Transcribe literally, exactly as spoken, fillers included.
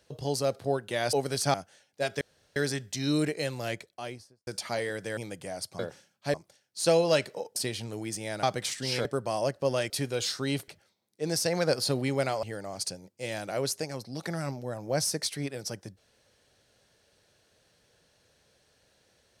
pulls up, poured gas over the top. That there, there's a dude in like ISIS attire there in the gas pump. Sure. So like oh, station Louisiana, top extreme sure. hyperbolic, but like to the Shreve in the same way that. So we went out here in Austin, and I was thinking I was looking around. We're on West sixth Street, and it's like the